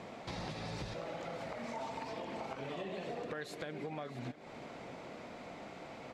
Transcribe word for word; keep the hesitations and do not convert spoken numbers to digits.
First time ko mag